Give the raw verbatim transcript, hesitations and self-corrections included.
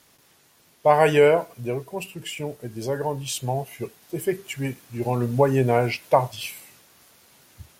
Par ailleurs, des reconstructions et des agrandissements furent effectués durant le Moyen Âge tardif.